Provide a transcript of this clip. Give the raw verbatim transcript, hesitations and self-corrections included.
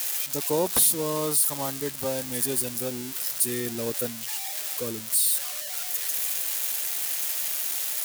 The corps was commanded by Major General J. Lawton Collins.